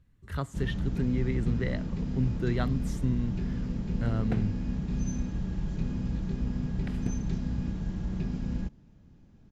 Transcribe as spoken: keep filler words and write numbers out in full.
krass zerstritten gewesen wäre und die ganzen ähm,